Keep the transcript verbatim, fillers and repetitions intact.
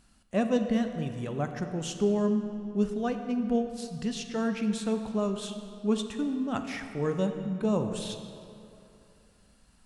Evidently the electrical storm, with lightning bolts discharging so close, was too much for the ghost.